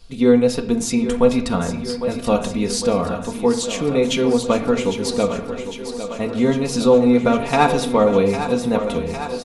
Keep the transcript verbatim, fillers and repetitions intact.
Uranus had been seen twenty times and thought to be a star before its true nature was by Herschel discovered, and Uranus is only about half as far away as Neptune.